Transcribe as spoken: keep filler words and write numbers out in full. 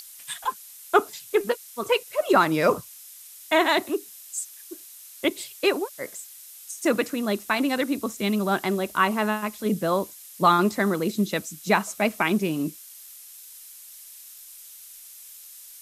if the people take pity on you. And it, it works. So between like finding other people standing alone and like I have actually built long-term relationships just by finding